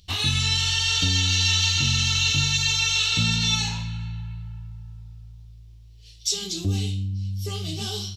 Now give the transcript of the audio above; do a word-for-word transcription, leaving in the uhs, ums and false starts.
Turned away from it all.